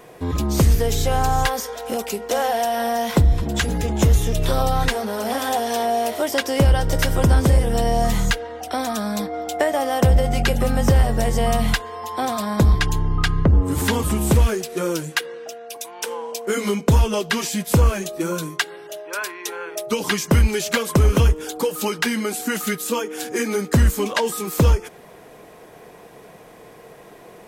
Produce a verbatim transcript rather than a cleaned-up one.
Sizde şans yok ki be, çünkü cesur doğan yana hep. Fırsatı yarattık sıfırdan zirve. uh, Bedeller ödedik hepimiz ebece. uh. Wir fahren zu zweit, yeah. Im Impala durch die Zeit, yeah. Doch ich bin nicht ganz bereit. Kopf voll Demons, viel, viel Zeit. Innen kühl, von außen frei.